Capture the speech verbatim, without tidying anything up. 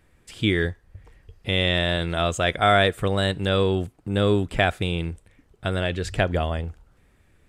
here. And I was like, all right, for Lent, no no caffeine. And then I just kept going.